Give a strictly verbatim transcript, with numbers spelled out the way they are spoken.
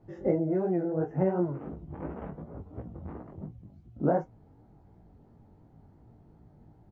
in union with Him, lest